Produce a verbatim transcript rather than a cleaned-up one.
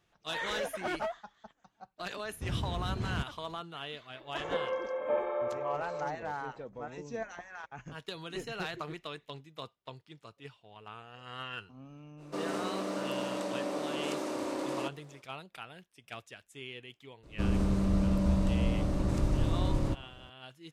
我我是我我是荷蘭啊，荷蘭來，我我啦，荷蘭來啦，馬來西亞來啦，啊對，馬來西亞來，當邊當當啲當當邊當啲荷蘭，嗯，然後我我荷蘭定住教人教人只教只隻你叫人呀，然後啊，即